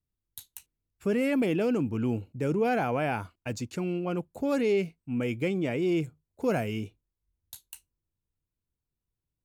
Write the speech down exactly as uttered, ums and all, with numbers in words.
Fure mai launin bulu da ruwan rawaya a jikin wani kore mai ganyaye koraye.